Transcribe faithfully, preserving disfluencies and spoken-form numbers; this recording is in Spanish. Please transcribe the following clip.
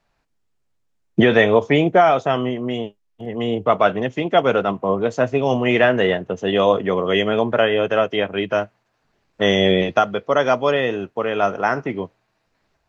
Yo tengo finca, o sea, mi, mi, mi papá tiene finca, pero tampoco que sea así como muy grande ya. Entonces yo, yo creo que yo me compraría otra tierrita, eh, tal vez por acá por el, por el Atlántico.